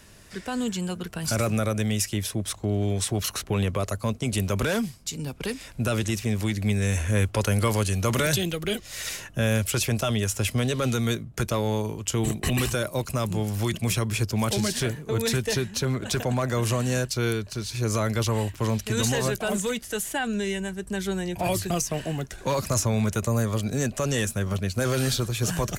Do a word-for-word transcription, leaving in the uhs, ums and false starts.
Dobry panu, dzień dobry państwu. Radna Rady Miejskiej w Słupsku, Słupsk wspólnie, Beata Kątnik. Dzień dobry. Dzień dobry. Dawid Litwin, wójt gminy Potęgowo. Dzień dobry. Dzień dobry. E, przed świętami jesteśmy. Nie będę my pytał, czy umyte okna, bo wójt musiałby się tłumaczyć, czy, czy, czy, czy, czy pomagał żonie, czy, czy, czy się zaangażował w porządki Myślę, domowe. Myślę, że pan wójt to sam myje, nawet na żonę nie patrzy. Okna są umyte. O, okna są umyte, to najważniejsze. Nie, to nie jest najważniejsze. Najważniejsze to się spotka